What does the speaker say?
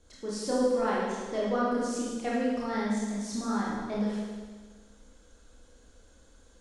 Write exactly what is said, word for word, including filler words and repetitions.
was so bright that one could see every glance and smile, and the